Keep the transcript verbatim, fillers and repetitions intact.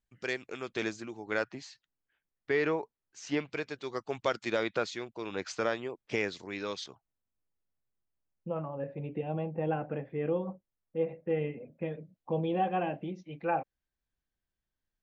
siempre en, en hoteles de lujo gratis, pero siempre te toca compartir habitación con un extraño que es ruidoso. No, no, definitivamente la prefiero, este, que comida gratis y claro.